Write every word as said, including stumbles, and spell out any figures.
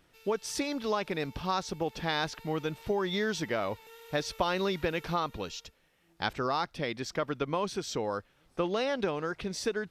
What seemed like an impossible task more than four years ago has finally been accomplished. After Octay discovered the mosasaur, the landowner considered